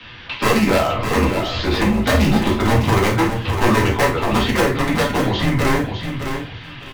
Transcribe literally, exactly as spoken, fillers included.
Florida, con los sesenta minutos de Ron Forever, con lo mejor de la música electrónica como siempre, como siempre.